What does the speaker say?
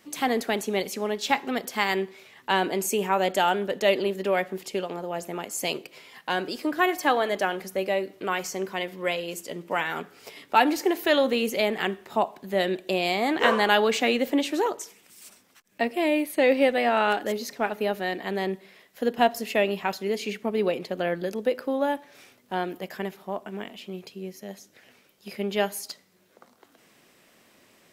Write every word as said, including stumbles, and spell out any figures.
ten and twenty minutes. You want to check them at ten um, and see how they're done, but don't leave the door open for too long, otherwise they might sink. Um, but you can kind of tell when they're done because they go nice and kind of raised and brown. But I'm just going to fill all these in and pop them in, and then I will show you the finished results. Okay, so here they are. They've just come out of the oven, and then for the purpose of showing you how to do this, you should probably wait until they're a little bit cooler. Um, they're kind of hot. I might actually need to use this. You can just